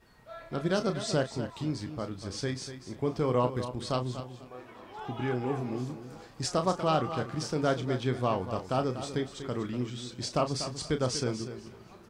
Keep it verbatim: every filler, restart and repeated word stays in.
Na virada do século quinze para o dezesseis, enquanto a Europa expulsava os muçulmanos e cobria um novo mundo, estava claro que a cristandade medieval, datada dos tempos carolíngios, estava se despedaçando